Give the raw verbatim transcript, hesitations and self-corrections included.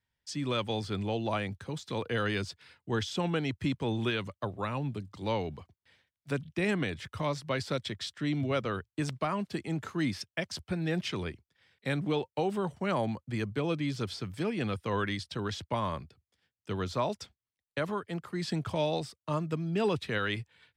Sea levels in low-lying coastal areas where so many people live around the globe. The damage caused by such extreme weather is bound to increase exponentially and will overwhelm the abilities of civilian authorities to respond. The result? Ever-increasing calls on the military